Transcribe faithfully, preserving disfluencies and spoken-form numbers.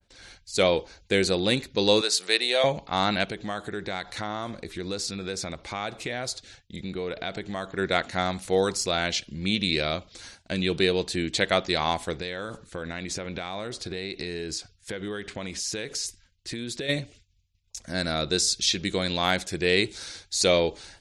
So there's a link below this video on epic marketer dot com. If you're listening to this on a podcast, you can go to epic marketer dot com forward slash media, and you'll be able to check out the offer there for ninety-seven dollars. Today is February twenty-sixth, Tuesday, and uh, this should be going live today. So